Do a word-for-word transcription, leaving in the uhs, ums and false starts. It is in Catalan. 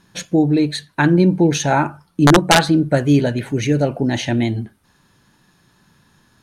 Els poders públics han d'impulsar i no pas impedir la difusió del coneixement.